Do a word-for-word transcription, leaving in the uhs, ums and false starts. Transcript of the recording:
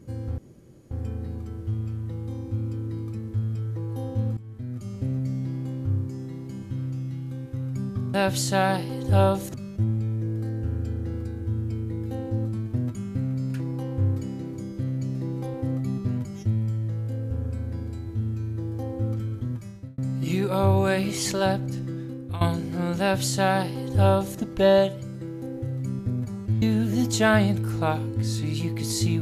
Left side of you always slept on the left side of the bed. You the giant clock so you could see